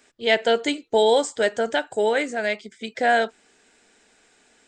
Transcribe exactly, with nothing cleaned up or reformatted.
E é tanto imposto, é tanta coisa, né, que fica